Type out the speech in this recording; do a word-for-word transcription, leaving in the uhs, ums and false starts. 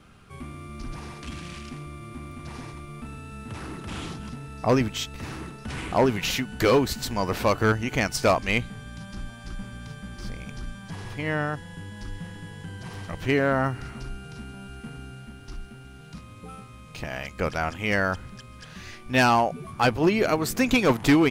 I'll even, sh I'll even shoot ghosts, motherfucker. You can't stop me. Let's see, up here, up here. Okay, go down here. Now, I believe I was thinking of doing